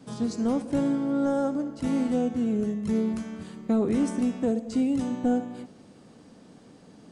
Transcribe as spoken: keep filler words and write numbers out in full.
Novel benci jadi rindu, kau istri tercinta.